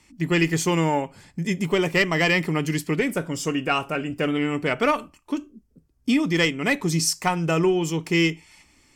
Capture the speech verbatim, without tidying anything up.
di quelli che sono di, di quella che è magari anche una giurisprudenza consolidata all'interno dell'Unione Europea. Però io direi non è così scandaloso che